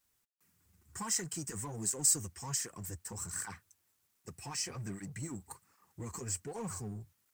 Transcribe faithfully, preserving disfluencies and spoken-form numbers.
Parsha Ki Tavo is also the Parsha of the Tochacha, the Parsha of the rebuke, where Kodesh Baruch Hu